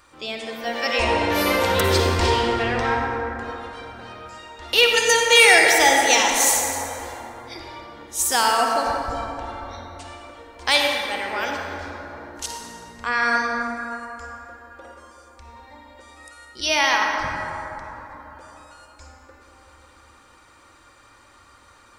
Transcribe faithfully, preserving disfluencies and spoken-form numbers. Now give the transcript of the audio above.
The end of the video. Even the mirror says yes. So I need a better one. Um Yeah.